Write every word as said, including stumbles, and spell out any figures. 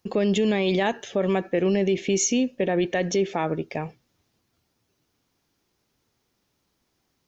Conjunt aïllat format per un edifici per habitatge i fàbrica.